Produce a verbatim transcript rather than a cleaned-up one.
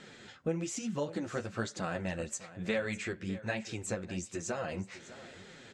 When we see Vulcan for the first time and its very trippy nineteen seventies design,